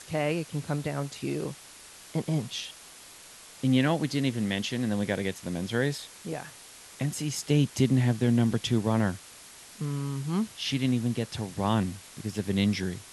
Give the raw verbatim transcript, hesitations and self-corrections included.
okay? It can come down to an inch. And you know what we didn't even mention, and then we got to get to the men's race? Yeah. N C State didn't have their number two runner. Mm-hmm. She didn't even get to run because of an injury.